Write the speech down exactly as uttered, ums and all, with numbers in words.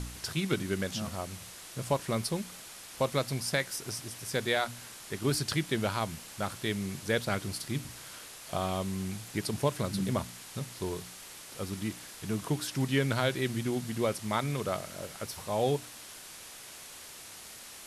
Triebe, die wir Menschen ja. haben. Eine Fortpflanzung. Fortpflanzung, Sex ist, ist, ist ja der, der größte Trieb, den wir haben, nach dem Selbsterhaltungstrieb. Ähm, geht es um Fortpflanzung, mhm. immer. Ne? So, also die, wenn du guckst, Studien halt eben, wie du, wie du als Mann oder als Frau